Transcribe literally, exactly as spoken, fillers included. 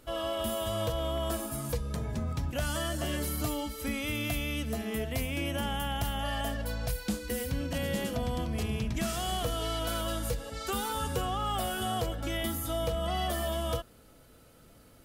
Grande es tu fidelidad, te entrego mi Dios todo lo que soy.